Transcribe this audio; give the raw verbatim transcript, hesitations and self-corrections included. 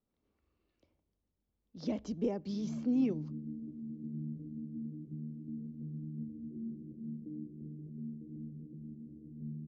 Я тебе объяснил.